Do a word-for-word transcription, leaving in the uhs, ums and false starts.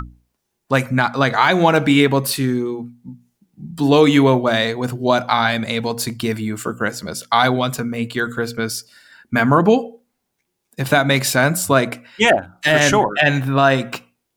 Like not like I want to be able to blow you away with what I'm able to give you for Christmas. I want to make your Christmas memorable, if that makes sense. Like, yeah, for and, sure. And like,